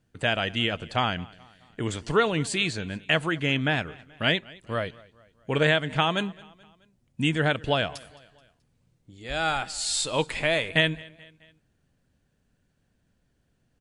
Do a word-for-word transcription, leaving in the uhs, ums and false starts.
with that idea at the time. It was a thrilling season, and every game mattered, right? Right. What do they have in common? Neither had a playoff. Yes. Okay. And